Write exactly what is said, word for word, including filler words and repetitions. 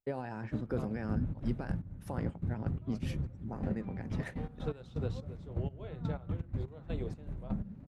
料呀，什么各种各样，一拌放一会儿，然后一吃忙的那种感觉。是的，是的，是的，是我我也这样，就是比如说像有些什么